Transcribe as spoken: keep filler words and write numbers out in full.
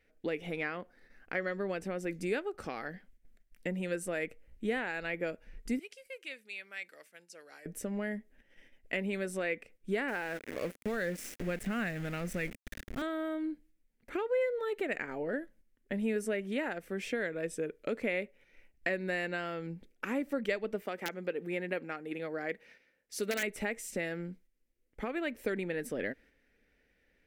like hang out. I remember one time I was like, do you have a car? And he was like, yeah. And I go, do you think you could give me and my girlfriends a ride somewhere? And he was like, yeah, of course. What time? And I was like, um, probably in like an hour. And he was like, yeah, for sure. And I said, okay. And then um, I forget what the fuck happened, but we ended up not needing a ride. So then I text him probably like thirty minutes later.